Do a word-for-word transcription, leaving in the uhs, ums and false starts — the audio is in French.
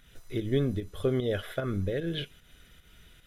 est l'une des premières femmes belges.